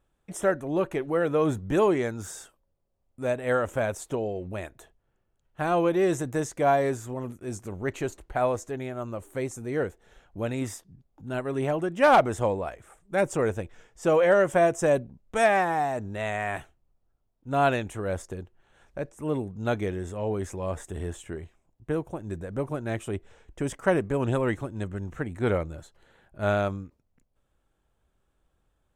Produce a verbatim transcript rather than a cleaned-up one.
start to look at where those billions that Arafat stole went. How it is that this guy is one of is the richest Palestinian on the face of the earth when he's not really held a job his whole life. That sort of thing. So Arafat said, "Bah, nah, not interested." That little nugget is always lost to history. Bill Clinton did that. Bill Clinton actually, to his credit, Bill and Hillary Clinton have been pretty good on this. Um,